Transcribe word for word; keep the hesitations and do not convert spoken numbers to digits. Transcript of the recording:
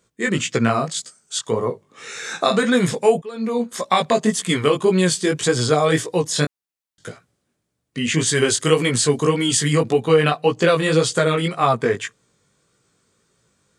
Je mi čtrnáct, skoro, a bydlím v Oaklandu, v apatickém velkoměstě přes záliv od Senska. Píšu si ve skromném soukromí svýho pokoje na otravně zastaralým átéčku.